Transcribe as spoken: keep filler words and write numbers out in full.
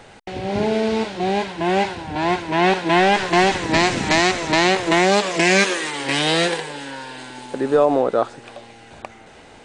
Die wel mooi, dacht ik.